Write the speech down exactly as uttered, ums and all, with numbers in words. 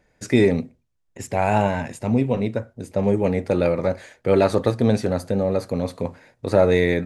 Es que está, está muy bonita, está muy bonita, la verdad. Pero las otras que mencionaste no las conozco. O sea, de,